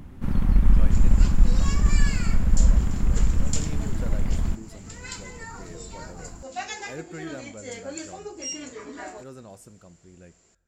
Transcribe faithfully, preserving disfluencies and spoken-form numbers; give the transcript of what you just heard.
I did pretty damn well in that job. It was an awesome company. Like